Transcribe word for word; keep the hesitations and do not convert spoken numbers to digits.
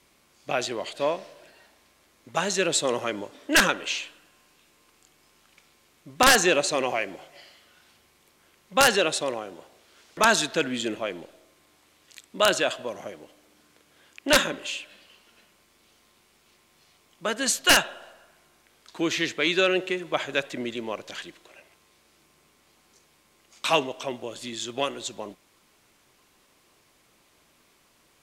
بعضی وقتا بعضی رسانه های ما، نه همش، بعضی رسانه های ما بعضی رسانه های ما بعضی تلویزیون های ما، بعضی اخبار های ما، نه همش، بدسته کوشش به این دارن که وحدت ملی ما را تخریب کنن، قوم قوم بازی، زبان زبان